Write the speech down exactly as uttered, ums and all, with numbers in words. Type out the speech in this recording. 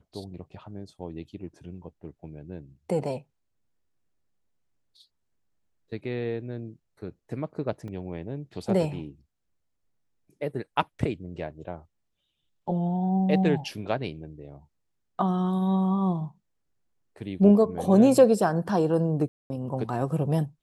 보통 이렇게 하면서 얘기를 들은 것들 보면은 네네. 대개는 그 덴마크 같은 경우에는 네. 교사들이 애들 앞에 있는 게 아니라 애들 어, 중간에 있는데요. 아, 그리고 뭔가 보면은 권위적이지 않다 이런 느낌인 그 건가요, 그러면?